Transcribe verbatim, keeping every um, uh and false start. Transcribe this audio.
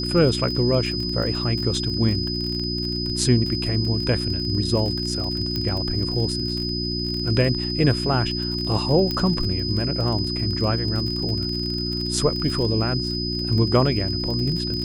at first like the rush of a very high gust of wind, but soon it became more definite and resolved itself into the galloping of horses. And then, in a flash, a whole company of men-at-arms came driving round the corner, swept before the lads, and were gone again upon the instant.